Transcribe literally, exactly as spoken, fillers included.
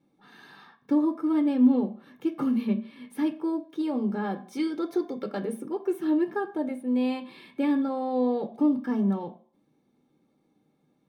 東北はね、もう結構ね、最高気温がじゅうどちょっととかですごく寒かったですね。で、あの、今回の